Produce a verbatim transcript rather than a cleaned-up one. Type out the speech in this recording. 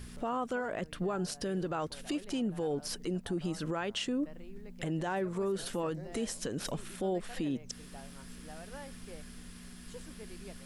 Father at once turned about fifteen volts into his right shoe, and I rose for a distance of four feet.